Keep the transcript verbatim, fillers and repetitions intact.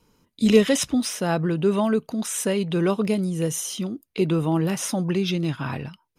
Il est responsable devant le Conseil de l'Organisation et devant l'Assemblée générale.